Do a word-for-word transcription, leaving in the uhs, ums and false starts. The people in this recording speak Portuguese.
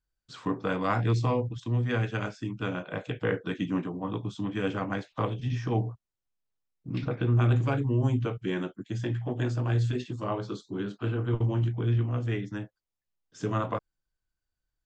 Se for pra lá, eu só costumo viajar assim pra. É que é perto daqui de onde eu moro, eu costumo viajar mais por causa de show. Não tá tendo nada que vale muito a pena, porque sempre compensa mais festival, essas coisas, pra já ver um monte de coisa de uma vez, né? Semana